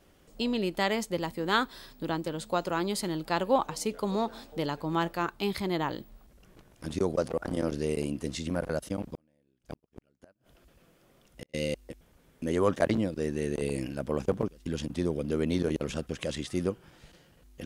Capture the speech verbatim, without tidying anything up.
y militares de la ciudad durante los cuatro años en el cargo, así como de la comarca en general. Han sido cuatro años de intensísima relación con el campo de Gibraltar. Eh, me llevo el cariño de, de, de la población, porque así lo he sentido cuando he venido y a los actos que he asistido. El